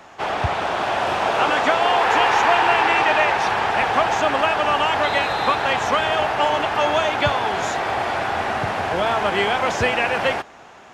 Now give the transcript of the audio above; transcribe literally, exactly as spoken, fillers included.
And a goal just when they needed it. It puts them level on aggregate, but they trail on away goals. Well, have you ever seen anything?